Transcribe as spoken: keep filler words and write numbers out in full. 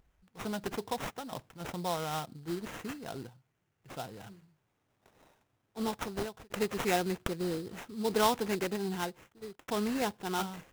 som inte får kosta något, men som bara blir fel i Sverige. Mm. Och något som vi också kritiserar mycket, vi moderater tänker, det är den här likformigheten. Att